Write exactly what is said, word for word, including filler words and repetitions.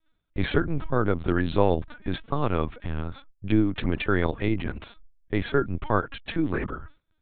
A certain part of the result is thought of as due to material agents, a certain part to labor.